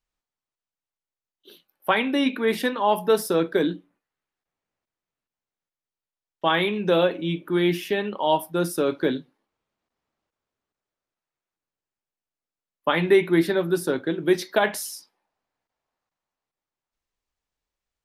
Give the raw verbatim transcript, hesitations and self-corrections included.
Find the equation of the circle. Find the equation of the circle. Find the equation of the circle which cuts